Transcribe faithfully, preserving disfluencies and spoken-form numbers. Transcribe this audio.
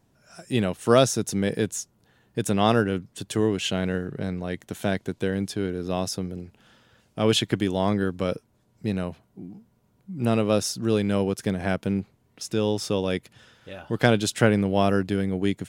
you know, for us, it's it's it's an honor to, to tour with Shiner, and like the fact that they're into it is awesome. And I wish it could be longer, but you know, none of us really know what's going to happen still. So like, yeah. we're kind of just treading the water, doing a week of